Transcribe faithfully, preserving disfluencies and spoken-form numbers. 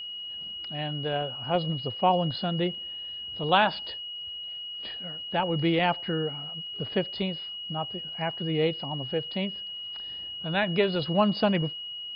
and uh, husbands the following Sunday. The last, that would be after the fifteenth, not the, after the eighth, on the fifteenth. And that gives us one Sunday before